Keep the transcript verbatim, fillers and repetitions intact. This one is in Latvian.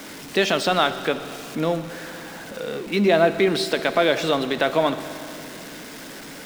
Tiešām sanāk, ka nu, Indiāna arī pirms pagājušā sezonas bija tā komanda,